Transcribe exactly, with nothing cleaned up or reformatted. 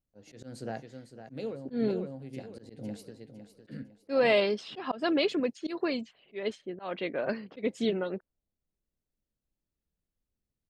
呃学生时代，学生时代没有人没有人会讲这些东西，这些东西。对，是好像没什么机会学习到这个这个技能。